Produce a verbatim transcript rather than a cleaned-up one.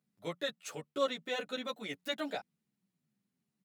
ଗୋଟେ ଛୋଟ ରିପେୟାର କରିବାକୁ ଏତେ ଟଙ୍କା!